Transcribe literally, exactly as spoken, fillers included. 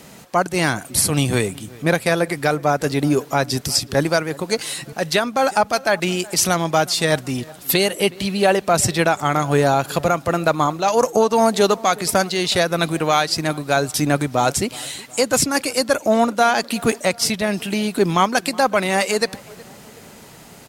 ਪੜ੍ਹਦਿਆਂ ਸੁਣੀ ਹੋਏਗੀ। ਮੇਰਾ ਖਿਆਲ ਹੈ ਕਿ ਗੱਲਬਾਤ ਜਿਹੜੀ ਉਹ ਅੱਜ ਤੁਸੀਂ ਪਹਿਲੀ ਵਾਰ ਵੇਖੋਗੇ। ਜੰਬਲ ਆਪਾਂ ਤੁਹਾਡੀ ਇਸਲਾਮਾਬਾਦ ਸ਼ਹਿਰ ਦੀ, ਫਿਰ ਇਹ ਟੀ ਵੀ ਵਾਲੇ ਪਾਸੇ ਜਿਹੜਾ ਆਉਣਾ ਹੋਇਆ ਖਬਰਾਂ ਪੜ੍ਹਨ ਦਾ ਮਾਮਲਾ, ਔਰ ਉਦੋਂ ਜਦੋਂ ਪਾਕਿਸਤਾਨ 'ਚ ਸ਼ਾਇਦ ਨਾ ਕੋਈ ਰਿਵਾਜ ਸੀ, ਨਾ ਕੋਈ ਗੱਲ ਸੀ, ਨਾ ਕੋਈ ਬਾਤ ਸੀ। ਇਹ ਦੱਸਣਾ ਕਿ ਇੱਧਰ ਆਉਣ ਦਾ ਕੀ ਕੋਈ ਐਕਸੀਡੈਂਟਲੀ ਕੋਈ ਮਾਮਲਾ ਕਿੱਦਾਂ ਬਣਿਆ ਇਹਦੇ